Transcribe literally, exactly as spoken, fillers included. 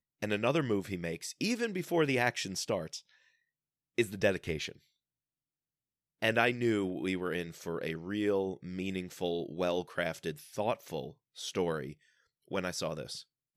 And another move he makes, even before the action starts, is the dedication. And I knew we were in for a real, meaningful, well-crafted, thoughtful story when I saw this.